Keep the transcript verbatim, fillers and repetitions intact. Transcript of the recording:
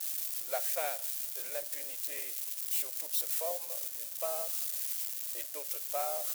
la fin de l'impunité sur toutes ses formes, d'une part, et d'autre part,